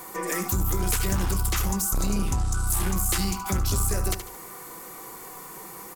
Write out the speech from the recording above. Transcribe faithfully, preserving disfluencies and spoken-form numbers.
Ey, du würdest gerne, doch du kommst nie zu dem Sieg, Punches, ja, das